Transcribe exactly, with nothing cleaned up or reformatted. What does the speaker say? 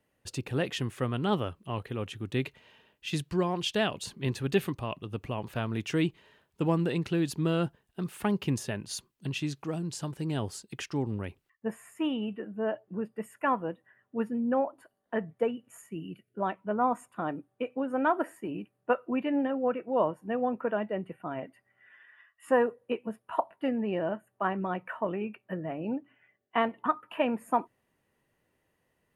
collection from another archaeological dig, she's branched out into a different part of the plant family tree, the one that includes myrrh and frankincense, and she's grown something else extraordinary. The seed that was discovered was not a date seed like the last time. It was another seed, but we didn't know what it was. No one could identify it. So it was popped in the earth by my colleague, Elaine, and up came something